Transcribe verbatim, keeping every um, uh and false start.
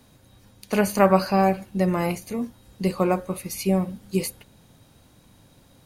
Tras trabajar de maestro, dejó la profesión y estudió en París.